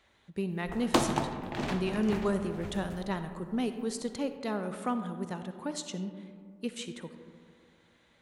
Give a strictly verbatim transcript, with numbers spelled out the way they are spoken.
been magnificent, and the only worthy return that Anna could make was to take Darrow from her without a question if she took it.